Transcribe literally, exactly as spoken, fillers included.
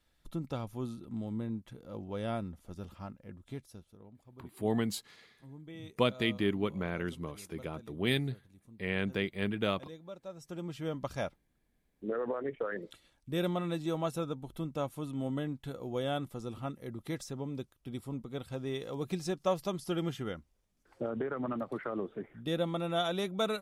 performance, but they did what matters most. They got the win, and they ended up. ډېر مننه جی او ما سره د پښتون تحفظ مومنت ویان فضل خان اډوکیټ صاحب هم د ټلیفون په کې خدي وکیل صاحب تاسو هم ستړي مشوي ډېر مننه خوشاله اوسئ ډېر مننه علي اکبر